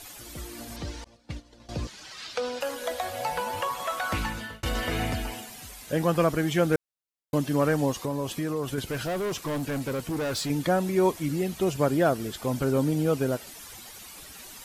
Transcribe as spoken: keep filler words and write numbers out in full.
En cuanto a la previsión de continuaremos con los cielos despejados, con temperaturas sin cambio y vientos variables, con predominio de la